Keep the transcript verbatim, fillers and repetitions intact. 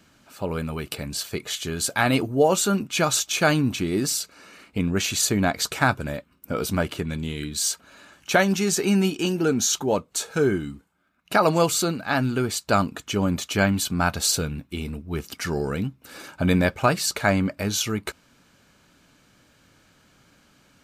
following the weekend's fixtures. And it wasn't just changes in Rishi Sunak's cabinet that was making the news. Changes in the England squad too. Callum Wilson and Lewis Dunk joined James Maddison in withdrawing, and in their place came Ezri